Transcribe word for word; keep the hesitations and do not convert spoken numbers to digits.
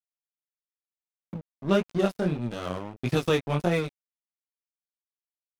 Like, yes and no. Because, like, once I